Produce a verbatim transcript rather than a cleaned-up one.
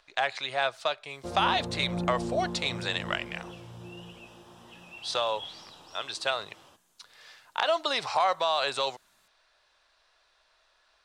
actually have fucking five teams or four teams in it right now. So, I'm just telling you. I don't believe Harbaugh is over.